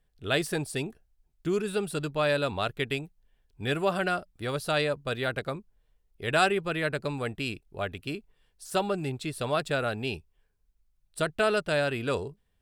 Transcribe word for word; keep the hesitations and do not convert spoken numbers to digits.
licensing, tourism సదుపాయాల marketing, నిర్వహణ, వ్యవసాయ పర్యాటకం, ఎడారి పర్యాటకం వంటి వాటికి సంబంధించి సమాచారాన్ని చట్టాల తయారీలో